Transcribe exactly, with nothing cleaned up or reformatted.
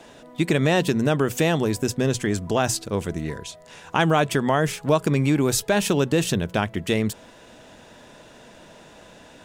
You can imagine the number of families this ministry has blessed over the years. I'm Roger Marsh, welcoming you to a special edition of Doctor James.